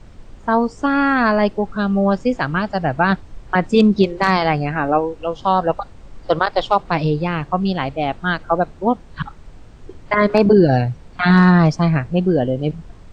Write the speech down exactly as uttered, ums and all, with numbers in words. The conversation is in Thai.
ซัลซ่าอะไรโกคาโมที่สามารถจะแบบว่ามาจิ้มกินได้อะไรเงี้ยค่ะเราเราชอบแล้วก็ส่วนมากจะชอบปาเอญ่าเขามีหลายแบบมากเขาแบบว่าได้ไม่เบื่อใช่ใช่ค่ะไม่เบื่อเลยไม่